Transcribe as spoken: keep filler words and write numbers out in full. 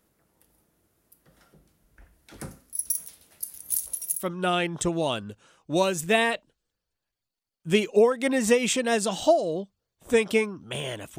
From nine to one was that the organization as a whole thinking, man, if